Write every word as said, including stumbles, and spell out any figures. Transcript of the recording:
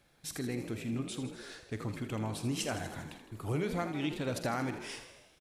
Das Gelenk durch die Nutzung der Computermaus nicht anerkannt. Begründet haben die Richter das damit,